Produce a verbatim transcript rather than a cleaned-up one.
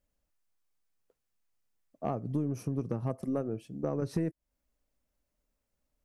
Abi duymuşumdur da hatırlamıyorum şimdi ama şey